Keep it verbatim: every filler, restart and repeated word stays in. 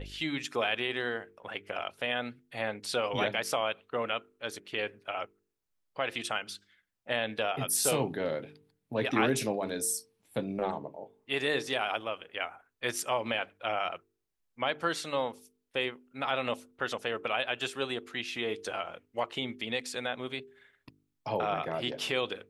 a huge Gladiator like uh, fan, and so yeah. like I saw it growing up as a kid uh, quite a few times, and uh, it's so, so good. Like yeah, the original I, one is phenomenal. It is, yeah, I love it. Yeah, it's oh man, uh, my personal favorite. I don't know if personal favorite, but I, I just really appreciate uh, Joaquin Phoenix in that movie. Oh my uh, god, he yeah. killed it.